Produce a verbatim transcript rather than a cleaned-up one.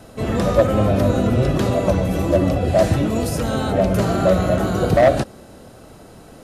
Maka penanganan ini akan memberikan motivasi yang lebih baik dan cepat.